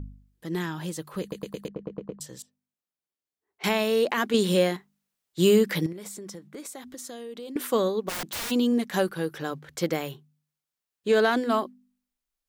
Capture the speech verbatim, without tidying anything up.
But now here's a quick answers. Hey, Abby here. You can listen to this episode in full by joining the Coco Club today. You'll unlock